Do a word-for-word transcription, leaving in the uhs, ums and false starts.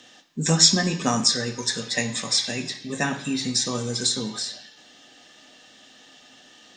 Thus many plants are able to obtain phosphate without using soil as a source.